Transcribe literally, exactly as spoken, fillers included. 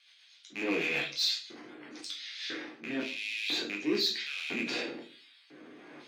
milliamps. Now, so this current